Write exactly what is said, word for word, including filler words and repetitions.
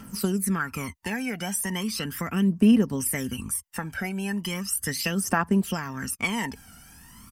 Foods Market. They're your destination for unbeatable savings, from premium gifts to show-stopping flowers and